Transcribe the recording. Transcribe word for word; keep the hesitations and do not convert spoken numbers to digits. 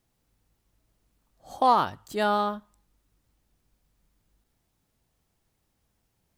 画家